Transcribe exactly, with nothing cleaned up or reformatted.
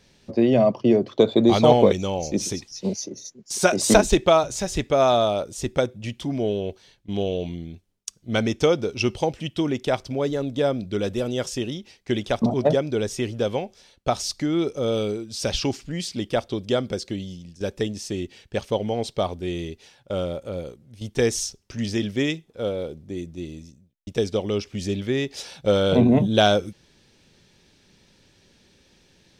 T I à un prix tout à fait décent. Ah non, quoi. mais non, c'est, c'est, c'est, c'est, c'est, ça, c'est, ça c'est pas, ça c'est pas, c'est pas du tout mon, mon, ma méthode. Je prends plutôt les cartes moyen de gamme de la dernière série que les cartes ouais. haut de gamme de la série d'avant, parce que euh, ça chauffe plus les cartes haut de gamme parce qu'ils atteignent ces performances par des euh, euh, vitesses plus élevées, euh, des, des vitesses d'horloge plus élevées. Euh, mm-hmm. La